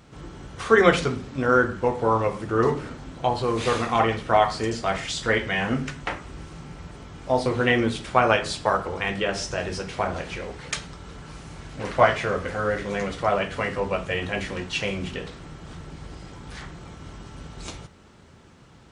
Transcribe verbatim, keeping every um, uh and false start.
pretty much the nerd bookworm of the group. Also sort of an audience proxy slash straight man. Also, her name is Twilight Sparkle, and yes, that is a Twilight joke. We're quite sure of it. Her original name was Twilight Twinkle, but they intentionally changed it.